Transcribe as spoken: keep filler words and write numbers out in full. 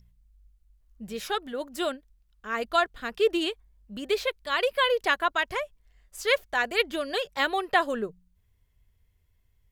যেসব লোকজন আয়কর ফাঁকি দিয়ে বিদেশে কাঁড়ি কাঁড়ি টাকা পাঠায়, স্রেফ তাদের জন্যই এমনটা হল!